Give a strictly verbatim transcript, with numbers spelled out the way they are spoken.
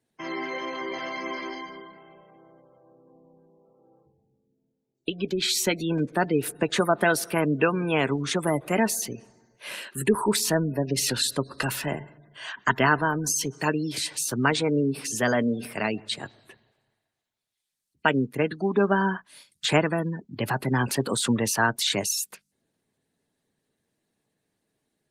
I když sedím tady v pečovatelském domě růžové terasy, v duchu jsem ve Whistle Stop Café a dávám si talíř smažených zelených rajčat. Paní Threadgoodová, červen devatenáct set osmdesát šest.